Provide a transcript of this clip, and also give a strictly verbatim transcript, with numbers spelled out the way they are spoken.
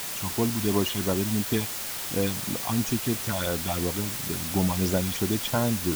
چاپل بوده باشه و بدونیم که آنچه که در واقع گمان زنی شده چند